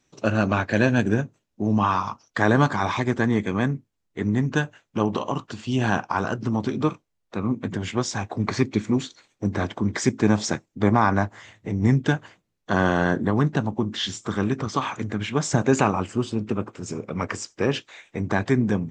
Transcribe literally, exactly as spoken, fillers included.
انا مع كلامك ده، ومع كلامك على حاجة تانية كمان، ان انت لو دقرت فيها على قد ما تقدر، تمام، انت مش بس هتكون كسبت فلوس، انت هتكون كسبت نفسك. بمعنى ان انت آه لو انت ما كنتش استغلتها صح، انت مش بس هتزعل على الفلوس اللي انت ما كتز- ما كسبتهاش، انت هتندم